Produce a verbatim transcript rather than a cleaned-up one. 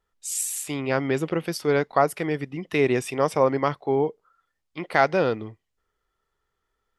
Sim, a mesma professora quase que a minha vida inteira. E assim, nossa, ela me marcou em cada ano.